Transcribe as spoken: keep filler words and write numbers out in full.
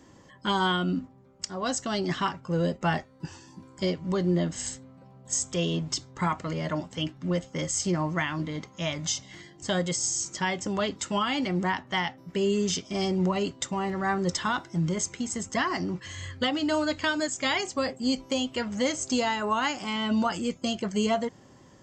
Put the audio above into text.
Um, I was going to hot glue it, but it wouldn't have stayed properly, I don't think, with this, you know, rounded edge. So I just tied some white twine and wrapped that beige and white twine around the top, and this piece is done. Let me know in the comments, guys, what you think of this D I Y and what you think of the other